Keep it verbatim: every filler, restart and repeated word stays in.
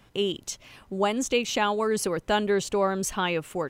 eight. Wednesday, showers or thunderstorms, high of fourteen.